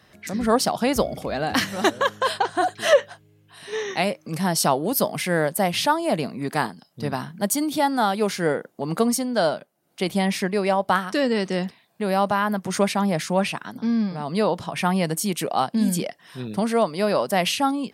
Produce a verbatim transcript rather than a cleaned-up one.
什么时候小黑总回来是吧？哎，你看小吴总是在商业领域干的，对吧？嗯、那今天呢，又是我们更新的这天是六幺八，对对对，六幺八呢不说商业说啥呢？嗯，是吧？我们又有跑商业的记者、嗯、一姐、嗯，同时我们又有在商业